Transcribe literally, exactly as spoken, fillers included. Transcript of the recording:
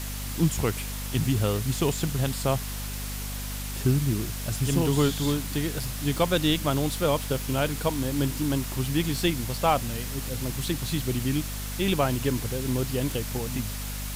udtryk, end vi havde. Vi så simpelthen så kedelige ud. Altså, vi Jamen, så... du, du, det, altså, det kan godt være, at det ikke var nogen svær opskrift, United kom med, men de, man kunne virkelig se den fra starten af. Ikke? Altså, man kunne se præcis, hvad de ville hele vejen igennem på den måde, de angreb på. Og de,